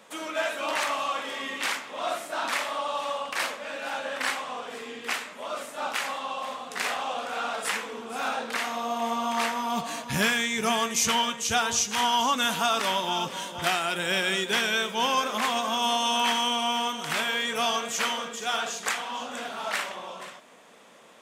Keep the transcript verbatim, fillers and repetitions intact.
حیران شد چشمان هرا در عید قرآن، حیران شد چشمان